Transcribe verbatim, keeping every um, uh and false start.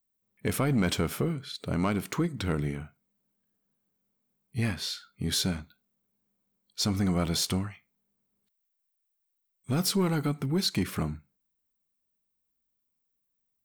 If I'd met her first, I might have twigged earlier. Yes, you said. Something about a story. That's where I got the whiskey from.